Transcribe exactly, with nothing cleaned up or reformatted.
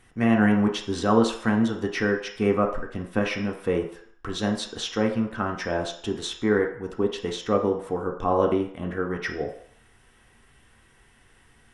manner in which the zealous friends of the Church gave up her confession of faith presents a striking contrast to the spirit with which they struggled for her polity and her ritual.